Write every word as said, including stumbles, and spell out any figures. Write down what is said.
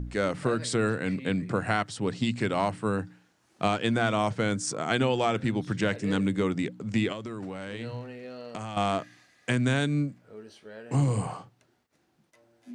uh, Firkser and and perhaps what he could offer uh, in that offense. I know a lot of people projecting them to go to the the other way, uh, and then. Oh,